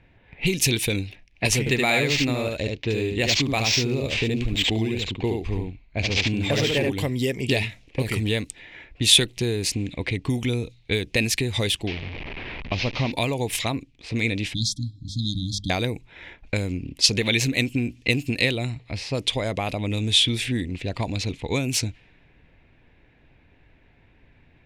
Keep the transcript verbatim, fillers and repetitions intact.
Helt tilfældigt. Altså, okay, det, det var jo sådan noget, at øh, jeg skulle bare sidde og finde på en skole, jeg skulle gå på. Altså, sådan altså da du kom hjem igen? Ja, da okay. jeg kom hjem. Vi søgte sådan, okay, googlede øh, danske højskoler. Og så kom Ollerup frem som en af de første, og så var det Skærlev. Øhm, så det var ligesom enten, enten eller, og så tror jeg bare, der var noget med Sydfyn, for jeg kommer selv fra Odense.